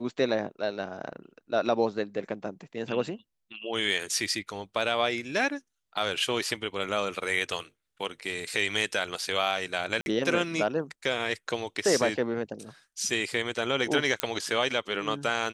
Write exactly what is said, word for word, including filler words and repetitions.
guste la, la, la, la, la voz del, del cantante. ¿Tienes algo Mm, así? Muy bien, sí, sí, como para bailar, a ver, yo voy siempre por el lado del reggaetón, porque heavy metal no se baila, la Bien, me- dale. electrónica es como que Sí, para se, heavy metal, ¿no? sí, heavy metal no, Uf, electrónica es como que se baila, pero no mm, tan